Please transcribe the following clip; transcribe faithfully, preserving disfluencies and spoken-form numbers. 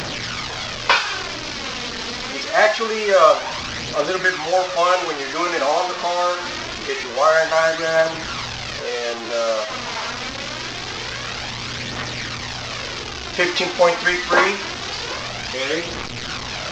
It's actually uh, a little bit more fun when you're doing it on the car. You get your wiring diagram and uh, fifteen point three three. Okay.